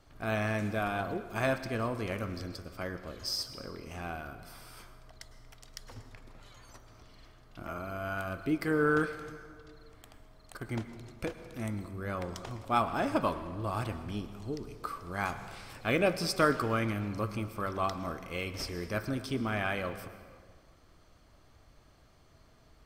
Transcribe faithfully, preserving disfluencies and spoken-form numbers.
And, uh, oh, I have to get all the items into the fireplace. What do we have? Uh, beaker, cooking pit, and grill. Oh, wow, I have a lot of meat. Holy crap. I'm gonna have to start going and looking for a lot more eggs here. Definitely keep my eye out for